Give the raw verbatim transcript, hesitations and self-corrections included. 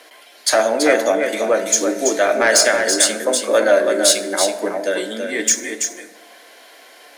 彩虹乐团平稳逐步地迈向流行风格的流行摇滚的音乐主流。